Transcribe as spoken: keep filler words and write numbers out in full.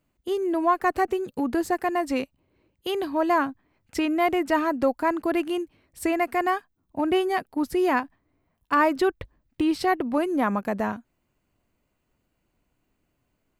ᱤᱧ ᱱᱚᱶᱟ ᱠᱟᱛᱷᱟ ᱛᱮᱧ ᱩᱫᱟᱹᱥ ᱟᱠᱟᱱᱟ ᱡᱮ ᱤᱧ ᱦᱚᱞᱟ ᱪᱮᱱᱱᱟᱭ ᱨᱮ ᱡᱟᱦᱟᱸ ᱫᱳᱠᱟᱱ ᱠᱚᱨᱮᱜᱤᱧ ᱥᱮᱱ ᱟᱠᱟᱱᱟ ᱚᱸᱰᱮ ᱤᱧᱟᱹᱜ ᱠᱩᱥᱤᱭᱟᱜ ᱟᱭᱡᱳᱰ ᱴᱤᱼᱥᱟᱨᱴ ᱵᱟᱹᱧ ᱧᱟᱢ ᱟᱠᱟᱫᱟ ᱾